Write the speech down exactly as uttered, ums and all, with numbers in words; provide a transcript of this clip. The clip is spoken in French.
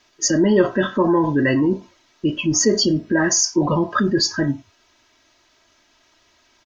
Sa meilleure performance de l'année est une septième place au Grand Prix d'Australie.